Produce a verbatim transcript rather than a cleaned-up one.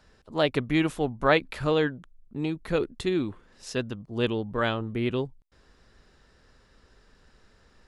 "I'd like a beautiful, bright-colored new coat, too," said the little brown beetle.